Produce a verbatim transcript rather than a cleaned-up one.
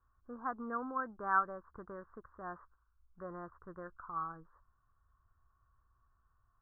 He had no more doubt as to their success than as to their cause.